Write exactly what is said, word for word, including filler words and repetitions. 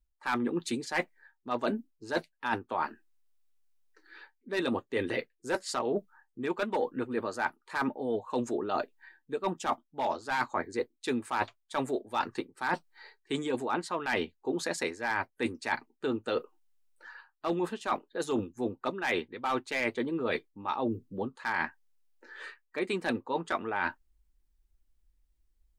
tham nhũng chính sách mà vẫn rất an toàn. Đây là một tiền lệ rất xấu nếu cán bộ được liệt vào dạng tham ô không vụ lợi, được ông Trọng bỏ ra khỏi diện trừng phạt trong vụ Vạn Thịnh Phát, thì nhiều vụ án sau này cũng sẽ xảy ra tình trạng tương tự. Ông Nguyễn Phú Trọng sẽ dùng vùng cấm này để bao che cho những người mà ông muốn tha. Cái tinh thần của ông Trọng là